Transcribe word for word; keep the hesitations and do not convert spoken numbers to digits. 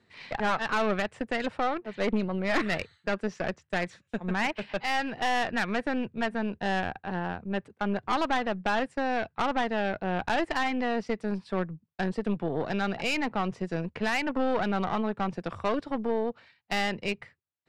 Ja, ja. Een ouderwetse telefoon. Dat weet niemand meer. Nee, dat is uit de tijd van mij. En uh, nou, met een, met een, uh, uh, met aan de allebei de buiten, allebei de uh, uiteinden zit een soort, uh, zit een bol. En aan de ene kant zit een kleine bol en aan de andere kant zit een grotere bol. En ik